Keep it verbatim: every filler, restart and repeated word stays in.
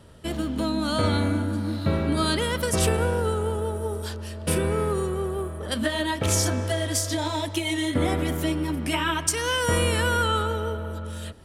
What if it's true, true, then I guess I better start giving everything I've got to you.